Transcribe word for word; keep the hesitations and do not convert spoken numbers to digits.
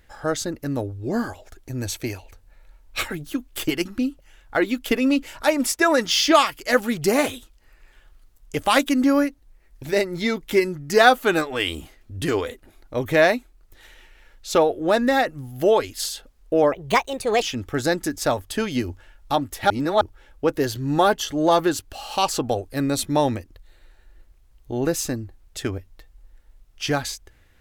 person in the world in this field. Are you kidding me? Are you kidding me? I am still in shock every day. If I can do it, then you can definitely do it, okay? So when that voice or gut intuition presents itself to you, I'm telling you, you know what? With as much love as possible in this moment, listen to it. Just